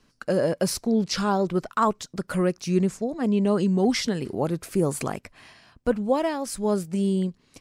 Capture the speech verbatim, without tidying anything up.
a, a school child without the correct uniform and you know emotionally what it feels like. But what else was the